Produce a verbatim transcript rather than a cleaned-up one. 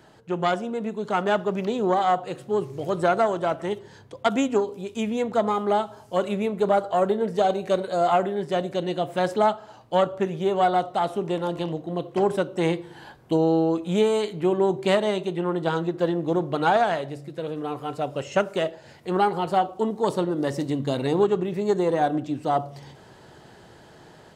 जो माजी में भी कोई कामयाब कभी नहीं हुआ, आप एक्सपोज बहुत ज़्यादा हो जाते हैं। तो अभी जो ये ईवीएम का मामला और ईवीएम के बाद ऑर्डिनेंस जारी कर ऑर्डिनेंस जारी करने का फैसला और फिर ये वाला तासुर देना कि हम हुकूमत तोड़ सकते हैं, तो ये जो लोग कह रहे हैं कि जिन्होंने जहांगीर तरीन ग्रुप बनाया है, जिसकी तरफ इमरान खान साहब का शक है, इमरान खान साहब उनको असल में मैसेजिंग कर रहे हैं। वो जो ब्रीफिंगें दे रहे हैं आर्मी चीफ साहब,